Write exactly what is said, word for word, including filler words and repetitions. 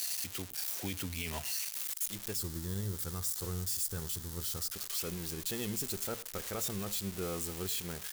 които, които ги има. И те са обединени в една стройна система. Ще довърша аз като последно изречение. Мисля, че това е прекрасен начин да завършим